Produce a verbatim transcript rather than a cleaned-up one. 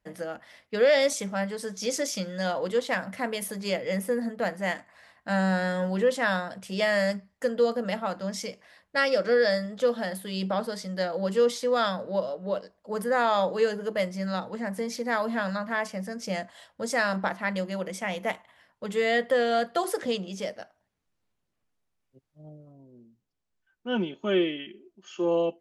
选择。有的人喜欢就是及时行乐，我就想看遍世界，人生很短暂，嗯，我就想体验更多更美好的东西。那有的人就很属于保守型的，我就希望我我我知道我有这个本金了，我想珍惜它，我想让它钱生钱，我想把它留给我的下一代。我觉得都是可以理解的。嗯，那你会说